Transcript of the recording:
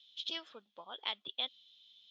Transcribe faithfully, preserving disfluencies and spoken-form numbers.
Competitive football at the end.